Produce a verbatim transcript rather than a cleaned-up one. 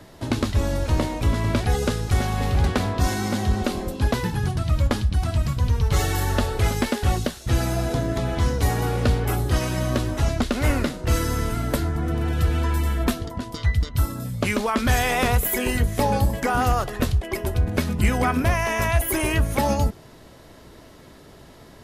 You are merciful, God. You are merciful.